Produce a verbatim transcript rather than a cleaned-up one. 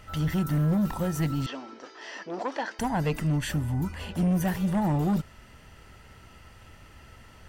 inspiré de nombreuses légendes. Nous repartons avec nos chevaux et nous arrivons en haut